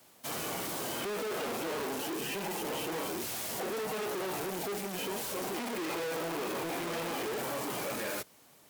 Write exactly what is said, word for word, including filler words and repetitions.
経済界の情報を申告とかしてます。ここの金って何で公金でしょ？寄付でいただいたものだと公金になりますよ。